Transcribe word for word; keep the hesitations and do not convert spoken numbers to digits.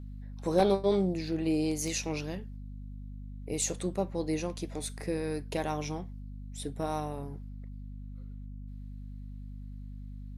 Pour rien au monde, je les échangerais. Et surtout pas pour des gens qui pensent que qu'à l'argent. C'est pas...